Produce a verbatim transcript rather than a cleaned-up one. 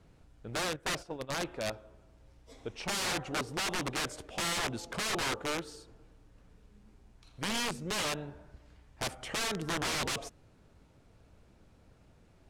And there in Thessalonica, the charge was leveled against Paul and his co-workers. These men have turned the world upside down.